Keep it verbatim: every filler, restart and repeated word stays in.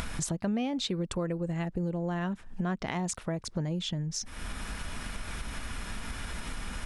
"It's like a man," she retorted with a happy little laugh, not to ask for explanations.